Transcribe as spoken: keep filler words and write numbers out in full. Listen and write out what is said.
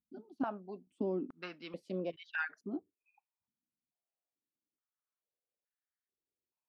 Değil mi sen bu sor dediğimiz Simge'nin şarkısını?